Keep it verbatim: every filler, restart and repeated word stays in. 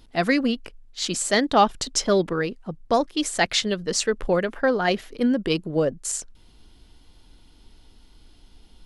Every week, she sent off to Tilbury a bulky section of this report of her life in the big woods.